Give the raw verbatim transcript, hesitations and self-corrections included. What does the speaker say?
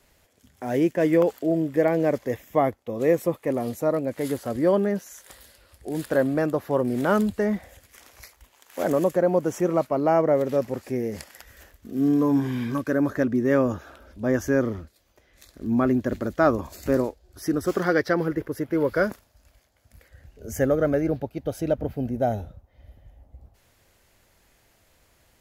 Ahí cayó un gran artefacto, de esos que lanzaron aquellos aviones. Un tremendo fulminante. Bueno, no queremos decir la palabra, ¿verdad? Porque no, no queremos que el video vaya a ser mal interpretado. Pero si nosotros agachamos el dispositivo acá, se logra medir un poquito así la profundidad.